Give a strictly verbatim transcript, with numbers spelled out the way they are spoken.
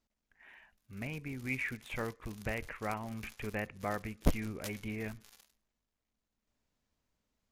Maybe we should circle back round to that barbecue idea.